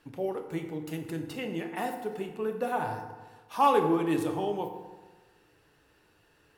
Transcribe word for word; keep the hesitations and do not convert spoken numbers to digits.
important people can continue after people have died. Hollywood is a home of